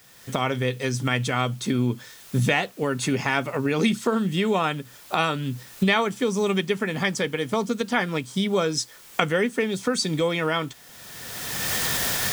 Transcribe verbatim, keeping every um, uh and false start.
thought of it as my job to vet or to have a really firm view on. Um, now it feels a little bit different in hindsight, but it felt at the time like he was a very famous person going around.